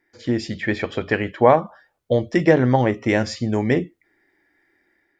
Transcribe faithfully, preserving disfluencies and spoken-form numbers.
situés sur ce territoire ont également été ainsi nommés.